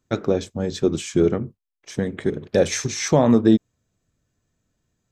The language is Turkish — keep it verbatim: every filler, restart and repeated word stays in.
Yaklaşmaya çalışıyorum. Çünkü ya şu şu anda değil.